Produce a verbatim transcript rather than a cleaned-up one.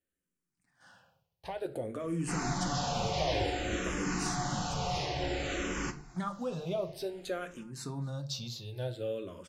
它的广告预算已经达到了五百五十亿。那为了要增加营收呢，其实那时候老